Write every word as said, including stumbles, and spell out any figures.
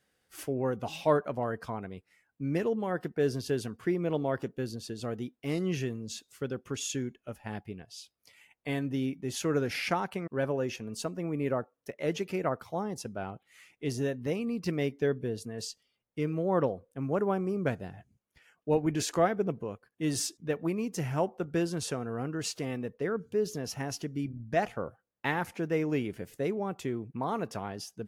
for the heart of our economy. Middle market businesses and pre-middle market businesses are the engines for the pursuit of happiness. And the, the sort of the shocking revelation, and something we need our, to educate our clients about, is that they need to make their business immortal. And what do I mean by that? What we describe in the book is that we need to help the business owner understand that their business has to be better after they leave. If they want to monetize the